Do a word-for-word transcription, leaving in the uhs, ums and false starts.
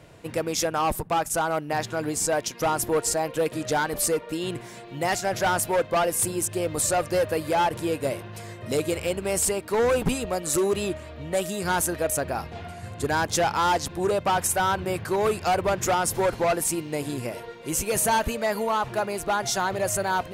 Commission of Pakistan और national research transport centre की जानिब से तीन नेशनल ट्रांसपोर्ट पॉलिसीज के मुसव्वदे तैयार किए गए, लेकिन इनमें से कोई भी मंजूरी नहीं हासिल कर सका। चुनांचे आज पूरे पाकिस्तान में कोई अर्बन ट्रांसपोर्ट पॉलिसी नहीं है। इसी के साथ ही मैं हूं आपका मेजबान शामिर हसन। आपने